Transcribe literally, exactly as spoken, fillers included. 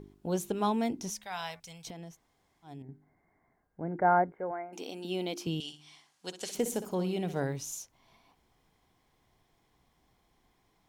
was the moment described in Genesis one, when God joined in unity with the physical universe